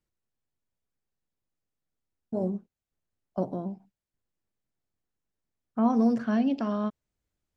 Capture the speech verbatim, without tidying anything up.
어, 어, 어. 아, 너무 다행이다.